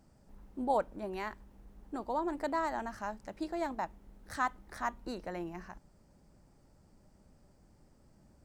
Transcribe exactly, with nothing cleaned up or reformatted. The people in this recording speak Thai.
บทอย่างเงี้ยหนูก็ว่ามันก็ได้แล้วนะคะแต่พี่ก็ยังแบบคัดคัดอีกอะไรอย่างเงี้ยค่ะ